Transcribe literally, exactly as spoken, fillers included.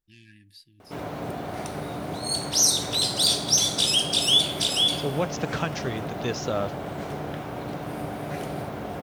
So what's the country that this uh